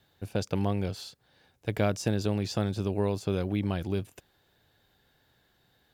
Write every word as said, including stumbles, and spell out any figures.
manifest among us, that God sent his only Son into the world so that we might live